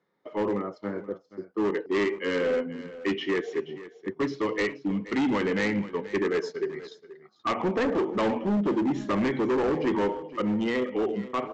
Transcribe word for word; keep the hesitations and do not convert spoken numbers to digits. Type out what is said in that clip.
Forum Nazionale del Terzo Settore e eh, E C S G, e questo è un primo elemento che deve essere messo. Al contempo, da un punto di vista metodologico, mi è o in parte